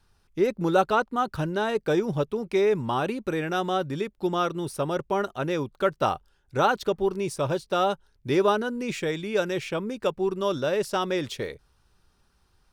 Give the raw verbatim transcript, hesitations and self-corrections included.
એક મુલાકાતમાં ખન્નાએ કહ્યું હતું કે, 'મારી પ્રેરણામાં દિલીપ કુમારનું સમર્પણ અને ઉત્કટતા, રાજ કપૂરની સહજતા, દેવ આનંદની શૈલી અને શમ્મી કપૂરનો લય સામેલ છે.